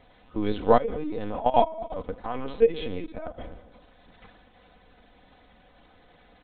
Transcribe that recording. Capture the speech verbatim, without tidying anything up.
who is rightly in awe of the conversation he's having.